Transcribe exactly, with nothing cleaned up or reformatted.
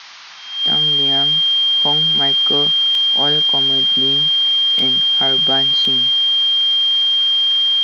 Tang Liang, Hong Michael, Ol Komet Lim, and Harbans Singh.